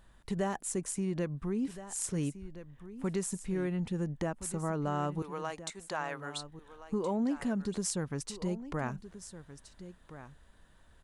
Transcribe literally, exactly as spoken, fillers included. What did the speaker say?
To that succeeded a brief sleep, for disappearing into the depths of our love, we were like two divers who only come to the surface to take breath.